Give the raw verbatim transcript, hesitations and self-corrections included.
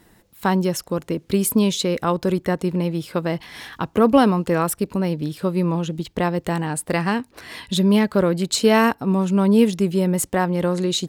fandia skôr tej prísnejšej, autoritatívnej výchove. A problémom tej láskyplnej výchovy môže byť práve tá nástraha, že my ako rodičia možno nevždy vieme správne rozlíšiť